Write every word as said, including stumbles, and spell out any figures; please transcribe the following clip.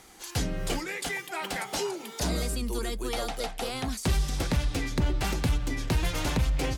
Dale cintura y cuidado te quemas.